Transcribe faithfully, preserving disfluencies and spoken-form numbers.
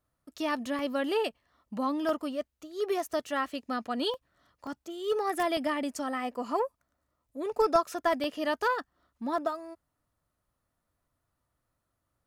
Cab ड्राइभरले बङ्गलोरको यति व्यस्त ट्राफिकमा पनि कति मजाले गाडी चलाएको हौ! उनको दक्षता देखेर त म दङ्ग